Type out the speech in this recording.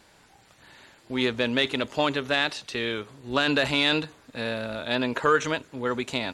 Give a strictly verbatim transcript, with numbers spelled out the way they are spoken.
We have been making a point of that to lend a hand uh, and encouragement where we can.